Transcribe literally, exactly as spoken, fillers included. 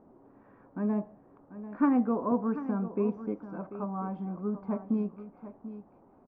I'm going to kind of go over some basics of collage and glue technique.